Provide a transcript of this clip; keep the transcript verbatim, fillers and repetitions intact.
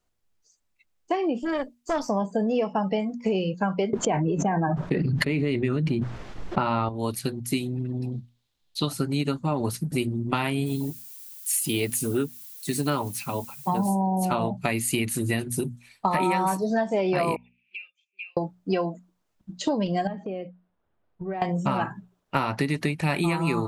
那你是做什么生意？有方便可以方便讲一下吗？对，可以可以，没有问题。啊，我曾经做生意的话，我曾经卖鞋子，就是那种潮牌的潮哦牌鞋子这样子。它一样哦，是，就是那些有它有有出名的那些 brand 是啊吧？啊，对对对，它一样有